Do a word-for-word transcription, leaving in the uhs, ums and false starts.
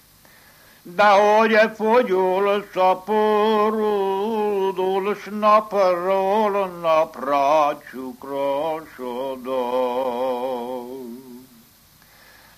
De hogy fogyul szaporodul, s napról napra csukrosodol.